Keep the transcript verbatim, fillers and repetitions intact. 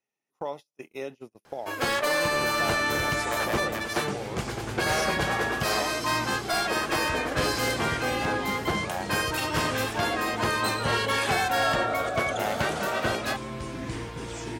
crossed the edge of the farm, only to find a